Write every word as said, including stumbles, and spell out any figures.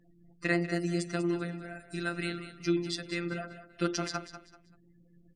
Trenta dies té el novembre i l'abril, juny i setembre, tots els sants.